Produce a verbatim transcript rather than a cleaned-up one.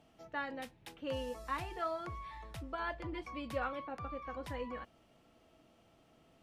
na K-idols. But in this video, ang ipapakita ko sa inyo